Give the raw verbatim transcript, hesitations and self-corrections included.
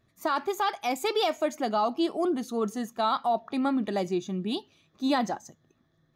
साथ ही साथ ऐसे भी एफर्ट्स लगाओ कि उन रिसोर्सेज का ऑप्टिमम यूटिलाइजेशन भी किया जा सके।